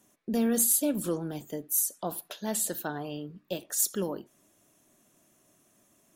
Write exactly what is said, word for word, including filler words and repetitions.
There are several methods of classifying exploits.